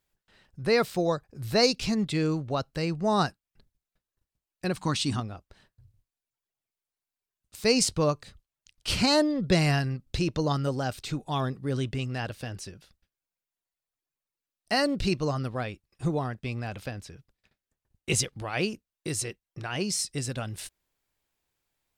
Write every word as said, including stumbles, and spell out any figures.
Therefore, they can do what they want. And of course, she hung up. Facebook can ban people on the left who aren't really being that offensive. And people on the right who aren't being that offensive. Is it right? Is it nice? Is it unfair?